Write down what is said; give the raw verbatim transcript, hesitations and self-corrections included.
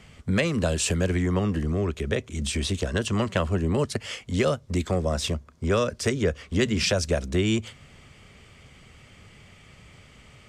Même dans ce merveilleux monde de l'humour au Québec, et Dieu sait qu'il y en a, tout le monde qui en fait de l'humour, il y a des conventions. Il y a, tu sais, il y a, il y a des chasses gardées.